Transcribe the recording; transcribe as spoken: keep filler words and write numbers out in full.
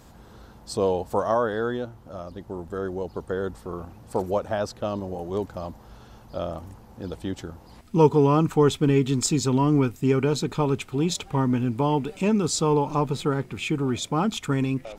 So for our area, uh, I think we're very well prepared for, for what has come and what will come uh, in the future. Local law enforcement agencies, along with the Odessa College Police Department, involved in the Solo Officer Active Shooter Response Training,